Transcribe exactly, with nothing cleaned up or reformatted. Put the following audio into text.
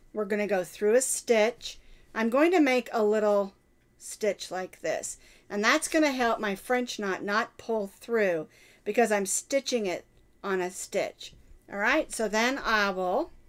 we're going to go through a stitch. I'm going to make a little stitch like this, and that's going to help my French knot not pull through because I'm stitching it on a stitch. All right, so then I will